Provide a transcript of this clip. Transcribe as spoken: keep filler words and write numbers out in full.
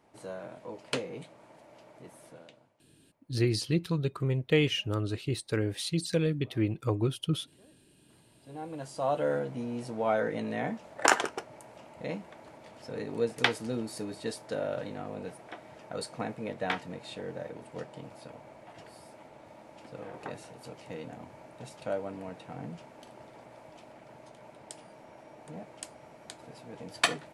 It's uh, okay. It's, uh... There is little documentation on the history of Sicily between Augustus. So now I'm going to solder these wire in there. Okay. So it was it was loose. It was just uh, you know when the, I was clamping it down to make sure that it was working. So so I guess it's okay now. Let's try one more time. Yeah. Everything's good.